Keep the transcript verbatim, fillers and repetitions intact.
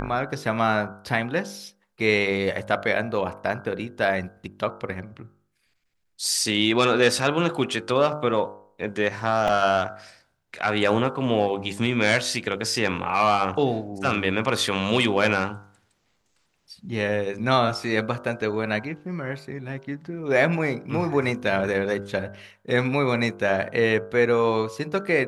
mal que se llama Timeless, que está pegando bastante ahorita en TikTok, por ejemplo. Sí, bueno, de ese álbum escuché todas, pero deja... Había una como Give Me Mercy, creo que se llamaba. También me Oh, pareció muy buena. yes, no, sí, es bastante buena. Give me mercy like you do. Es muy, muy bonita, de verdad, Cha. Es muy bonita. Eh, pero siento que